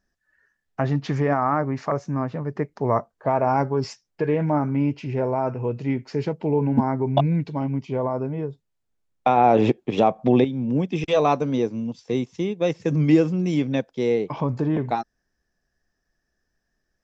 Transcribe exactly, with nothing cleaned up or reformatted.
A gente vê a água e fala assim, não, a gente vai ter que pular. Cara, a água é extremamente gelada, Rodrigo. Você já pulou numa água muito, mas muito gelada mesmo? Ah, j- já pulei muito gelada mesmo. Não sei se vai ser do mesmo nível, né? Porque no Rodrigo, caso